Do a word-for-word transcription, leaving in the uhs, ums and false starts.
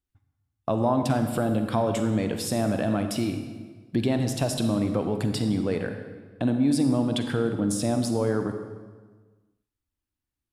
A longtime friend and college roommate of Sam at M I T, began his testimony but will continue later. An amusing moment occurred when Sam's lawyer